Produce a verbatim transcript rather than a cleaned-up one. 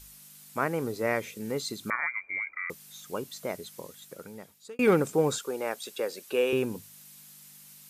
My name is Ash, and this is my swipe status bar starting now. Say you're in a full screen app such as a game,